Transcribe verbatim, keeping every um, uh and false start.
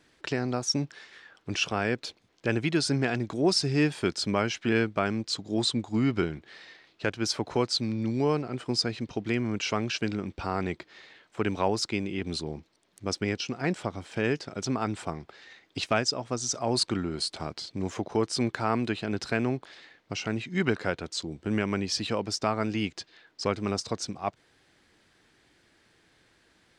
klären lassen und schreibt: Deine Videos sind mir eine große Hilfe, zum Beispiel beim zu großem Grübeln. Ich hatte bis vor kurzem nur, in Anführungszeichen, Probleme mit Schwank, und Panik. Vor dem Rausgehen ebenso. Was mir jetzt schon einfacher fällt als am Anfang. Ich weiß auch, was es ausgelöst hat. Nur vor kurzem kam durch eine Trennung wahrscheinlich Übelkeit dazu. Bin mir aber nicht sicher, ob es daran liegt. Sollte man das trotzdem ab...